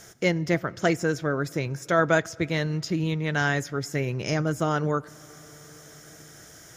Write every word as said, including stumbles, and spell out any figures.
in different places where we're seeing Starbucks begin to unionize. We're seeing Amazon work